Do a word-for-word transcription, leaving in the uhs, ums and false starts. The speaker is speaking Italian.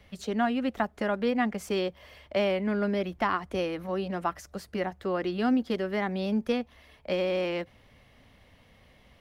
Dice: "No, io vi tratterò bene anche se, ehm, non lo meritate voi Novax cospiratori. Io mi chiedo veramente, ehm"